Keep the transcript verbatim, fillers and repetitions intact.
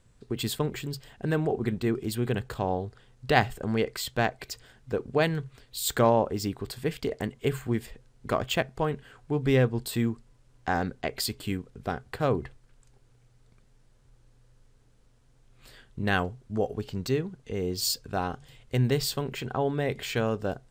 which is functions, and then what we're going to do is we're going to call def, and we expect that when score is equal to fifty, and if we've got a checkpoint, we'll be able to um, execute that code. Now what we can do is that in this function I will make sure that